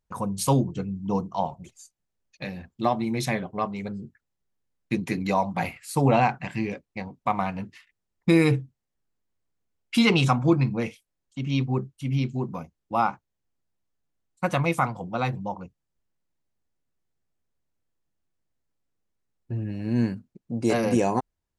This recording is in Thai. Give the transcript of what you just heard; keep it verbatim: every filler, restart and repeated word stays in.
คนสู้จนโดนออกเออรอบนี้ไม่ใช่หรอกรอบนี้มันกึ่งกึ่งยอมไปสู้แล้วล่ะแต่คืออย่างประมาณนั้นคือพี่จะมีคำพูดหนึ่งเว้ยที่พี่พูดที่พี่พูดบ่อยว่าถ้าจะไม่ฟังผมก็ไล่ผมบอกเลยอืมเดี๋ยวเดี๋ยวเออ